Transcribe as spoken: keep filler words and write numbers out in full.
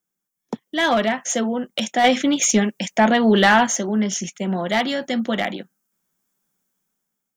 La hora, según esta definición, está regulada según el sistema horario temporario.